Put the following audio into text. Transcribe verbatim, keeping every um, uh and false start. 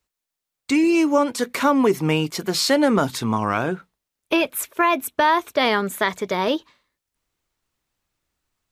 Do you want to come with me to the cinema tomorrow? It's Fred's birthday on Saturday.